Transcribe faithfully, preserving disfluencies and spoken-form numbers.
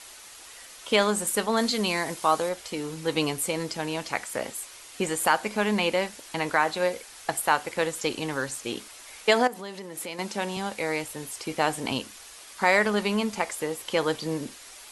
Cale is a civil engineer and father of two living in San Antonio, Texas. He's a South Dakota native and a graduate of South Dakota State University. Cale has lived in the San Antonio area since two thousand eight. Prior to living in Texas, Cale lived in